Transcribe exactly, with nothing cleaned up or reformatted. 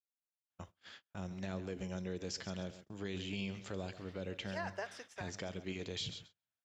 Um, now living under this kind of regime, for lack of a better term, yeah, that's exactly has got to be addition.